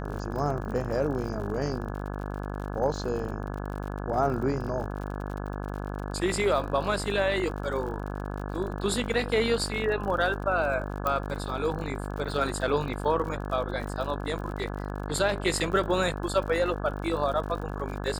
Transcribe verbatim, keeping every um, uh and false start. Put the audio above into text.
Decimos a Andrés, Erwin, a Rubén, José, Juan, Luis, no. Sí, sí, vamos a decirle a ellos, pero ¿tú, tú sí crees que ellos sí den moral para pa personal los personalizar los uniformes, para organizarnos bien? Porque tú sabes que siempre ponen excusas para ir a los partidos, ahora para comprometerse